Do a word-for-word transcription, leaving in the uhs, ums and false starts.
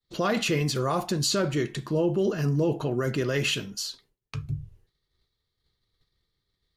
Supply chains are often subject to global and local regulations.